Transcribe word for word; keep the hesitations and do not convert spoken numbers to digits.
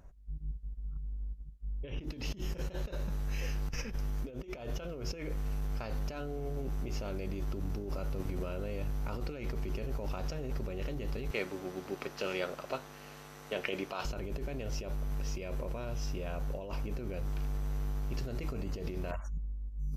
Ya itu dia. Nanti kacang maksudnya kacang misalnya ditumbuk atau gimana ya, aku tuh lagi kepikiran kalau kacang ini kebanyakan jatuhnya kayak bumbu-bumbu pecel yang apa, yang kayak di pasar gitu kan, yang siap siap apa siap olah gitu kan, itu nanti kalau dijadiin nasi